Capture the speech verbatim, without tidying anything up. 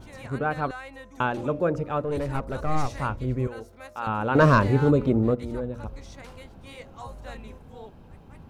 ขอบคุณมากครับรบกวนเช็คเอาท์ตรงนี้นะครับแล้วก็ฝากรีวิวร้านอาหารที่เพิ่งไปกินเมื่อกี้ด้วยนะครับ